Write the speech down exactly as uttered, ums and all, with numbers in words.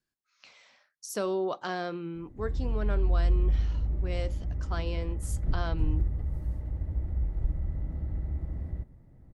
So um, working one-on-one with clients, um,